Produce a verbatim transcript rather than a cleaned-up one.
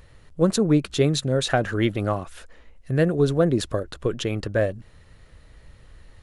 Once a week, Jane's nurse had her evening off, and then it was Wendy's part to put Jane to bed.